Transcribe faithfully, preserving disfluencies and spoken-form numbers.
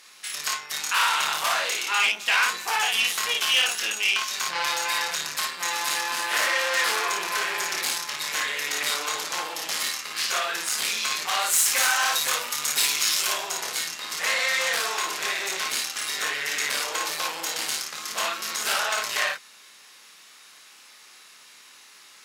Ahoi! Ein Dampfer ist mit dir für mich. Stolz wie Oskar, dumm wie Stroh. Hey, oh, hey, hey, oh, oh, unser Captain.